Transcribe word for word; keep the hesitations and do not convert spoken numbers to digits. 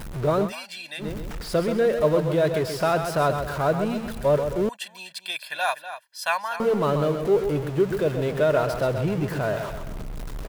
गांधी जी ने सविनय अवज्ञा के साथ साथ खादी और ऊंच नीच के खिलाफ सामान्य मानव को एकजुट करने का रास्ता भी दिखाया।